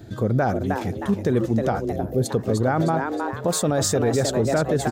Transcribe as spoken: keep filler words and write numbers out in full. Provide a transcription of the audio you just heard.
Ricordarvi che tutte le puntate di questo programma possono essere riascoltate su